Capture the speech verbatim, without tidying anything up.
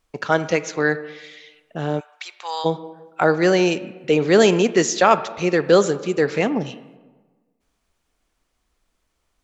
in context where uh, people are really, they really need this job to pay their bills and feed their family.